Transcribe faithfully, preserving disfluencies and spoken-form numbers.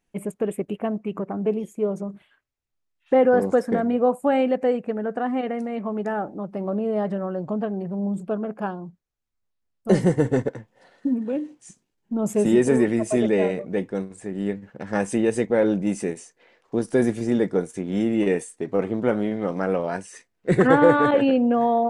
ese, espero ese picantico tan delicioso. Pero después un Ok. amigo fue y le pedí que me lo trajera y me dijo, mira, no tengo ni idea, yo no lo encontré en ningún supermercado. Entonces, bueno, no sé Sí, si ese es tú capaz difícil de de, quedarlo. de conseguir. Ajá, sí, ya sé cuál dices. Justo es difícil de conseguir y este, por ejemplo, a mí mi mamá lo hace. Ay, no,